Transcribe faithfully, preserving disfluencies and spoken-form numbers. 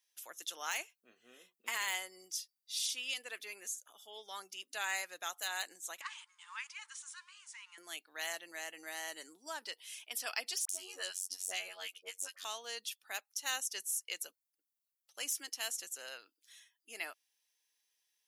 fourth of July. Mm-hmm, mm-hmm. And she ended up doing this whole long deep dive about that. And it's like, I had no idea. This is amazing. And like read and read and read and loved it. And so I just say this to say, like, it's a college prep test. It's, it's a placement test. It's a, you know,